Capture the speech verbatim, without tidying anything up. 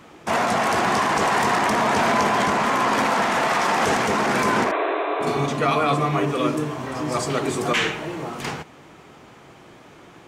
Říká, ale já znám majitele, já jsem taky jsou tady.